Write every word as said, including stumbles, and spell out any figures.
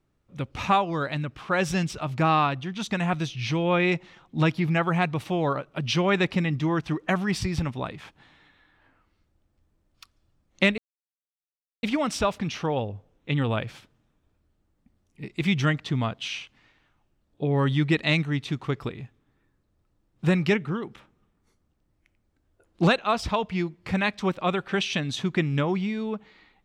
the power and the presence of God, you're just going to have this joy like you've never had before, a joy that can endure through every season of life. And if you want self-control in your life, if you drink too much or you get angry too quickly, then get a group. Let us help you connect with other Christians who can know you